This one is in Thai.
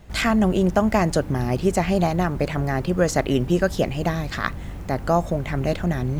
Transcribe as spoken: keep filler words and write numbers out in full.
ถ้าน้องอิงต้องการจดหมายที่จะให้แนะนำไปทำงานที่บริษัทอื่นพี่ก็เขียนให้ได้ค่ะแต่ก็คงทำได้เท่านั้น